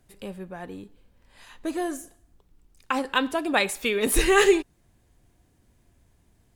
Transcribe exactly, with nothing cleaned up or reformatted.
everybody, because I, I'm talking about experience.